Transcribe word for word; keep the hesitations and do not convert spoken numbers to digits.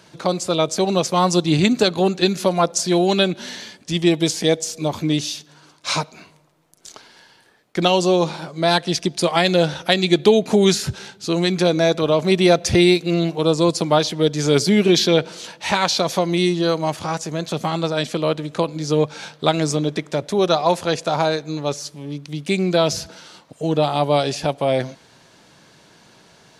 Konstellation, das waren so die Hintergrundinformationen, die wir bis jetzt noch nicht hatten. Genauso merke ich, es gibt so eine, einige Dokus so im Internet oder auf Mediatheken oder so, zum Beispiel über diese syrische Herrscherfamilie. Und man fragt sich, Mensch, was waren das eigentlich für Leute? Wie konnten die so lange so eine Diktatur da aufrechterhalten? Was, wie, wie ging das? Oder aber ich habe bei